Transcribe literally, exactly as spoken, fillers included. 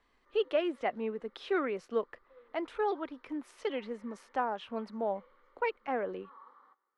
He gazed at me with a curious look, and twirled what he considered his moustache once more, quite airily.